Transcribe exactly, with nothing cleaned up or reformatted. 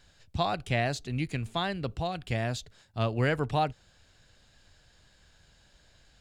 podcast, and you can find the podcast uh, wherever pod.